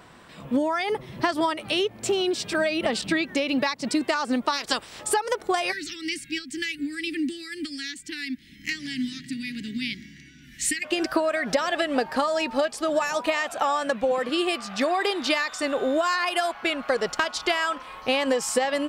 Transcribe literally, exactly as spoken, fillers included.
Warren has won eighteen straight, a streak dating back to two thousand five. So some of the players on this field tonight weren't even born the last time L N walked away with a win. Second quarter, Donovan McCulley puts the Wildcats on the board. He hits Jordan Jackson wide open for the touchdown and the seventh